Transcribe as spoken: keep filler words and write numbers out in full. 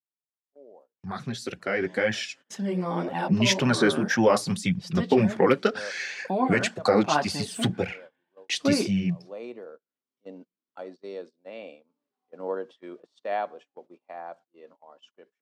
махнеш с ръка и да кажеш нищо не се е случило, аз съм си напълно в ролята, вече показва, че ти си супер. Че ти си...